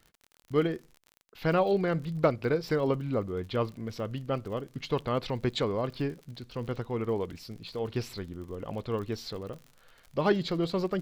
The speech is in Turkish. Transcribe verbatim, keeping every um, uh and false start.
böyle fena olmayan big bandlere seni alabilirler böyle. Caz mesela big band de var. üç dört tane trompetçi alıyorlar ki trompet akorları olabilsin. İşte orkestra gibi böyle amatör orkestralara. Daha iyi çalıyorsan zaten